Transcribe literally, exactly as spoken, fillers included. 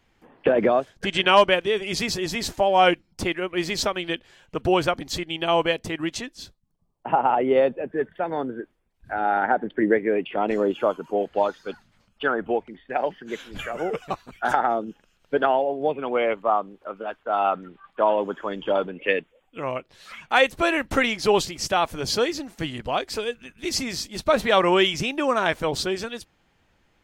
G'day, guys. Did you know about this? Is this is this followed Ted? Is this something that the boys up in Sydney know about Ted Richards? Uh, yeah, it's, it's sometimes it uh, happens pretty regularly at training where he tries to balk blokes, but generally balk himself and gets in trouble. um, but no, I wasn't aware of um, of that um, dialogue between Job and Ted. Right. Hey, it's been a pretty exhausting start for the season for you, blokes. So this is you're supposed to be able to ease into an A F L season. It's